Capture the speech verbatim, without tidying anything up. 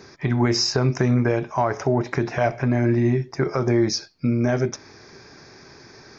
It was something that I thought could happen only to others, never to